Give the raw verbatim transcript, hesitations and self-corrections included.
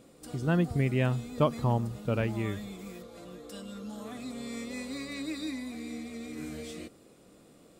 islamic media dot com dot a u.